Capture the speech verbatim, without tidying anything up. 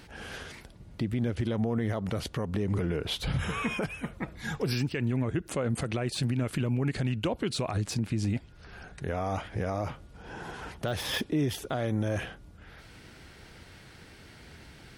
Die Wiener Philharmoniker haben das Problem gelöst. Und Sie sind ja ein junger Hüpfer im Vergleich zu den Wiener Philharmonikern, die doppelt so alt sind wie Sie. Ja, ja. Das ist eine